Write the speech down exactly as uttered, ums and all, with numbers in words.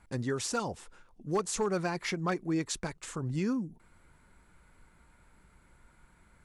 And yourself, what sort of action might we expect from you?